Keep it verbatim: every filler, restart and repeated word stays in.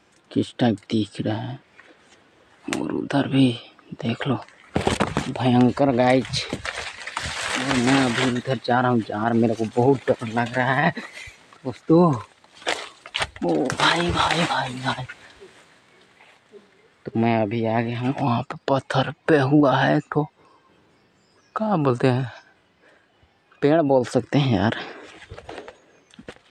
किस टाइप दिख रहा है। और उधर भी देख लो भयंकर गाइस। मैं अभी उधर जा रहा हूँ यार, मेरे को बहुत डर लग रहा है दोस्तों। ओ भाई भाई भाई भाई। तो मैं अभी आ गया हूँ, वहाँ पे पत्थर पे हुआ है तो क्या बोलते हैं, पेड़ बोल सकते हैं यार।